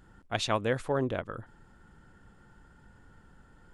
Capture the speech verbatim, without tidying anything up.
I shall therefore endeavour